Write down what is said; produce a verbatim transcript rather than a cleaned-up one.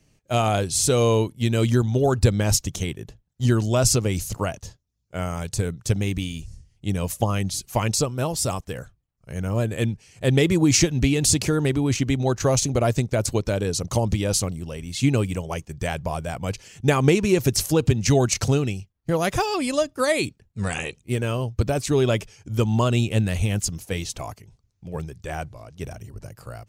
Uh, so, you know, you're more domesticated. You're less of a threat uh, to to maybe, you know, find find something else out there. You know, and, and and maybe we shouldn't be insecure. Maybe we should be more trusting, but I think that's what that is. I'm calling B S on you, ladies. You know you don't like the dad bod that much. Now, maybe if it's flipping George Clooney, you're like, oh, you look great. Right. You know, but that's really like the money and the handsome face talking more than the dad bod. Get out of here with that crap.